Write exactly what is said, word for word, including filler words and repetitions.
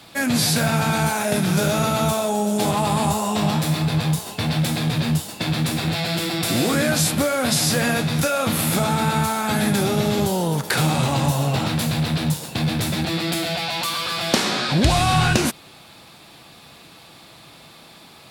Inside the wall, whisper said the final call. One